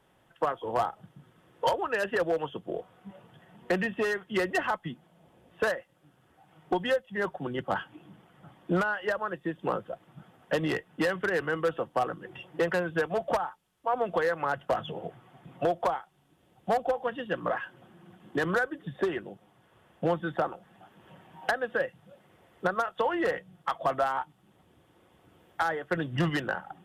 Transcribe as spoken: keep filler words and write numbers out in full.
pass or what? I want to say a woman support. And they say, you're happy. Say, we'll be at me a kunipa. Now, you're only six months. And you're members of parliament. You can say, Mokwa, Mamma Koya March pass or Mokwa, Monko Cochishembra. Them rabbit to say, no, Monsisano. And they say, Nana, so ye, Aquada, I have a juvenile.